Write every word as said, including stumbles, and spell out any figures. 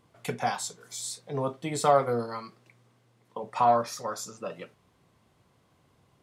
capacitors. And what these are, they're um, little power sources that you